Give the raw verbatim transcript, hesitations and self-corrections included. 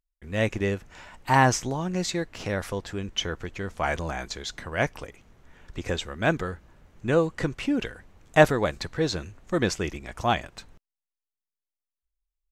negative, as long as you're careful to interpret your final answers correctly. Because remember, no computer ever went to prison for misleading a client.